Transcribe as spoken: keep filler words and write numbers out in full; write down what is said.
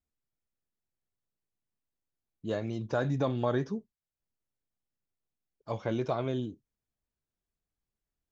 يعني البتاعة دي دمرته او خليته عامل.